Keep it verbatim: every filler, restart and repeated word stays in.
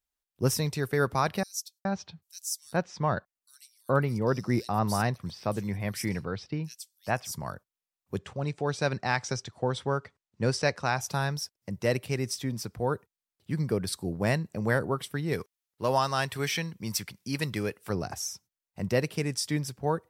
Listening to your favorite podcast? That's That's smart. Earning your degree online from Southern New Hampshire University? That's smart. With twenty-four seven access to coursework, no set class times, and dedicated student support, you can go to school when and where it works for you. Low online tuition means you can even do it for less. And dedicated student support